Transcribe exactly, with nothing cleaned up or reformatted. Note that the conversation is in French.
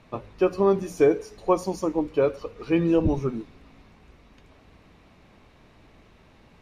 quatre-vingt-dix-sept trois cent cinquante-quatre Remire-Montjoly